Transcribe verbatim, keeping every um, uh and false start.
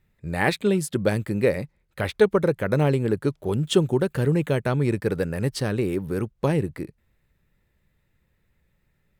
Nationalised பேங்க்குங்க கஷ்டப்படுற கடனாளிங்களுக்கு கொஞ்சம் கூட கருணை காட்டாம இருக்கறத நெனச்சாலே வெறுப்பா இருக்கு.